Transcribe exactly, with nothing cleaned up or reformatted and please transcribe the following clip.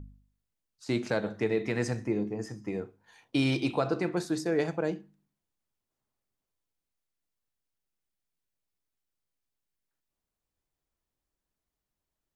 Sí, claro, tiene, tiene sentido, tiene sentido. ¿Y, y cuánto tiempo estuviste de viaje por ahí?